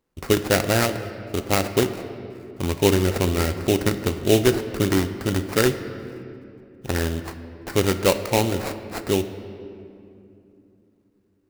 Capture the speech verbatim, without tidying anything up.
Tweet out loud for the past week. I'm recording this on the fourteenth of August twenty twenty-three, and twitter dot com is still